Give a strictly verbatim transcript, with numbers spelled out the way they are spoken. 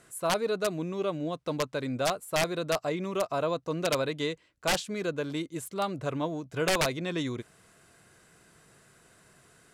ಸಾವಿರದ ಮುನ್ನೂರ ಮೂವತ್ತೊಂಬತ್ತರಿಂದ ಸಾವಿರದ ಐನೂರ ಅರವತ್ತೊಂದರವರೆಗೆ ಕಾಶ್ಮೀರದಲ್ಲಿ ಇಸ್ಲಾಂ ಧರ್ಮವು ದೃಢವಾಗಿ ನೆಲೆಯೂರಿತು.